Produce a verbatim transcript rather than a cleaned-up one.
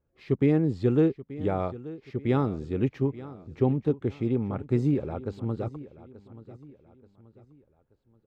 شوپین ضلع یا شوپیان ضلع چھُ جوٚم تہٕ کٔشیٖر مرکزی علاقس منٛز اکھ